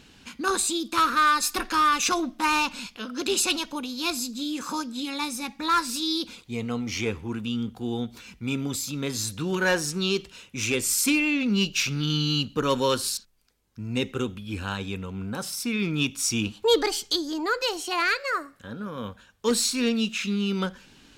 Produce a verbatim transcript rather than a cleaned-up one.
Nosí, tahá, strká, šoupe, když se někudy jezdí, chodí, leze, plazí. Jenomže, Hurvínku, my musíme zdůraznit, že silniční provoz neprobíhá jenom na silnici. Nýbrž i jinode, že ano? Ano, o silničním